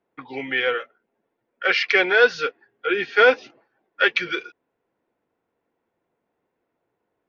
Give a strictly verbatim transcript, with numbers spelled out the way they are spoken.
deg umir, ackanaz, rifat akked